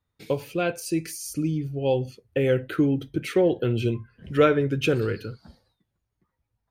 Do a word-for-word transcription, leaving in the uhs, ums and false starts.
A flat six-sleeve valve air-cooled petrol engine driving the generator.